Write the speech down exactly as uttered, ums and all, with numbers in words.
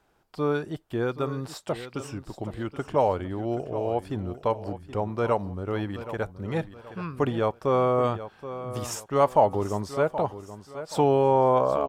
ikke den største supercomputer klarer jo å finne ut av hvordan det rammer og i hvilke retninger. Mm. Fordi at uh, hvis du er fagorganisert, da, så